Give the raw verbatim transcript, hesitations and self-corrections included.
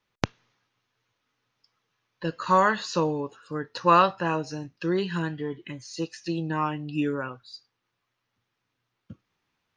The car sold for twelve thousand three hundred sixty-nine euros.